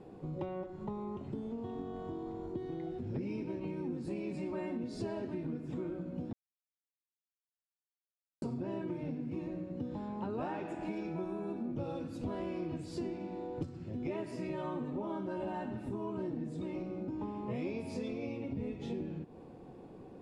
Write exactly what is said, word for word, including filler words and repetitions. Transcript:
Leaving you was easy when you said we were through. Some memory of you. I like to keep moving, but it's plain to see. I guess the only one that I've been fooling is me. Ain't seen any picture